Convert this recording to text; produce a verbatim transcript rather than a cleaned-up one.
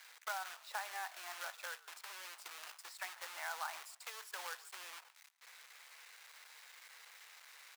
from China and Russia are continuing to meet to strengthen their alliance too. So we're seeing